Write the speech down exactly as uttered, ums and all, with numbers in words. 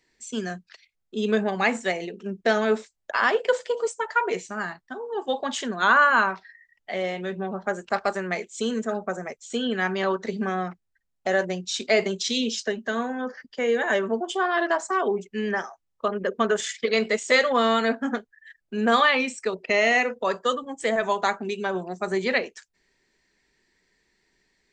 Piscina. E meu irmão mais velho. Então, eu, aí que eu fiquei com isso na cabeça. Ah, então eu vou continuar. É, meu irmão vai fazer, tá fazendo medicina, então eu vou fazer medicina. A minha outra irmã era denti, é dentista, então eu fiquei, ah, eu vou continuar na área da saúde. Não. Quando, quando eu cheguei no terceiro ano, eu, não é isso que eu quero. Pode todo mundo se revoltar comigo, mas eu vou fazer direito.